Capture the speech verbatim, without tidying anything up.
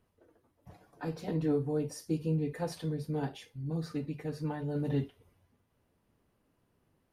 I tend to avoid speaking to customers much, mostly because of my limited